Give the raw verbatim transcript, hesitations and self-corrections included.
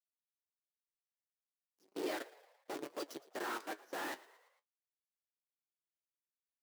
сбер, он хочет трахаться